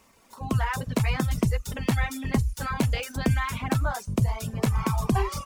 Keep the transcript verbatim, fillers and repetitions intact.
Cool out with the family, sipping, reminiscing on days when I had a Mustang and I was